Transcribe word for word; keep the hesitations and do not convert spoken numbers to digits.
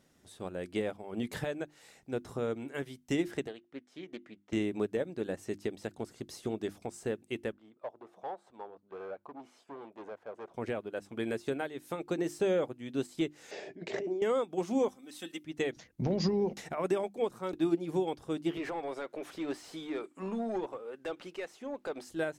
Sur la guerre en Ukraine, notre euh, invité, Frédéric Petit, député MoDem de la septième circonscription des Français établis hors de France, membre de la Commission des Affaires étrangères de l'Assemblée nationale et fin connaisseur du dossier ukrainien. Bonjour, monsieur le député. Bonjour. Alors des rencontres hein, de haut niveau entre dirigeants dans un conflit aussi euh, lourd d'implications, comme cela